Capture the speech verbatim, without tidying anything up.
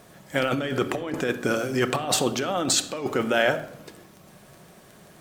And I made the point that the, the Apostle John spoke of that